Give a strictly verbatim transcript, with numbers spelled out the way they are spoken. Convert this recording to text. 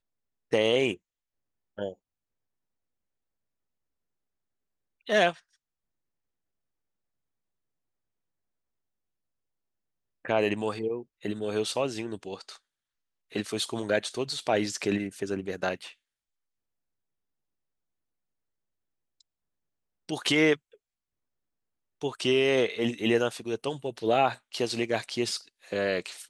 Tem. É. É, cara, ele morreu, ele morreu sozinho no Porto. Ele foi excomungado de todos os países que ele fez a liberdade. Porque, porque ele, ele era uma figura tão popular que as oligarquias, é, que